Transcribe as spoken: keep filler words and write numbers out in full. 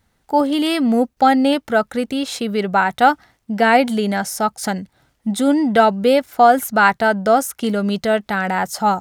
कोहीले मुप्पने प्रकृति शिविरबाट गाइड लिन सक्छन् जुन डब्बे फल्सबाट दस किलोमिटर टाढा छ।